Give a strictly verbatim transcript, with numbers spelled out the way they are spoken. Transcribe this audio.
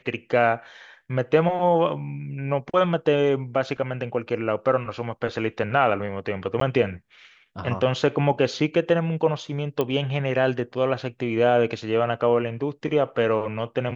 eléctrica. Metemos, mm, nos pueden meter básicamente en cualquier lado, pero no somos especialistas en nada al mismo tiempo, ¿tú me entiendes? Ajá. Entonces, como que sí que tenemos un conocimiento bien general de todas las actividades que se llevan a cabo en la industria, pero no tenemos